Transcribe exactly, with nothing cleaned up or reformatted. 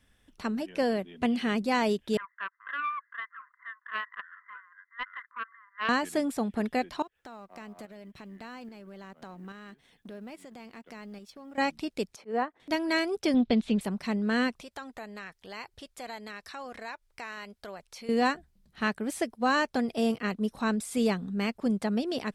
ทำให้เกิดปัญหาใหญ่เกี่ยวกับโรคกระดูกเชิงกรานอักเสบและกระดูกซึ่งส่งผลกระทบต่อการเจริญพันธุ์ได้ในเวลาต่อมาโดยไม่แสดงอาการในช่วงแรกที่ติดเชื้อดังนั้นจึงเป็นสิ่งสำคัญมากที่ต้องตระหนักและพิจารณาเข้ารับการตรวจเชื้อหากรู้สึกว่าตนเองอาจมีความเสี่ยงแม้คุณจะไม่มีอา